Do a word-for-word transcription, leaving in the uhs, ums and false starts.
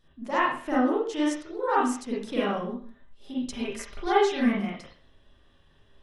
That fellow just loves to kill. He takes pleasure in it.